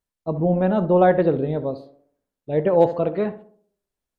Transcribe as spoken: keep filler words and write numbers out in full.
अब रूम में ना दो लाइटें जल रही हैं, बस लाइटें ऑफ करके